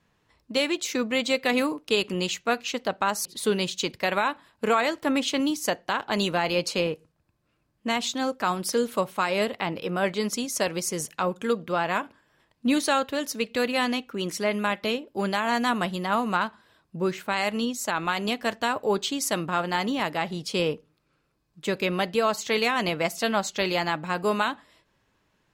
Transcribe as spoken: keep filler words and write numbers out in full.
David શુબ્રિજે કહ્યું કે એક નિષ્પક્ષ તપાસ સુનિશ્ચિત કરવા રોયલ કમિશનની સત્તા અનિવાર્ય છે. National council four fire and emergency services Outlook દ્વારા ન્યૂ સાઉથ વેલ્સ, વિક્ટોરિયા અને ક્વીન્સલેન્ડ માટે ઉનાળાના મહિનાઓમાં બુશફાયરની સામાન્ય કરતાં ઓછી સંભાવનાની આગાહી છે. જો કે મધ્ય ઓસ્ટ્રેલિયા અને વેસ્ટર્ન ઓસ્ટ્રેલિયાના ભાગોમાં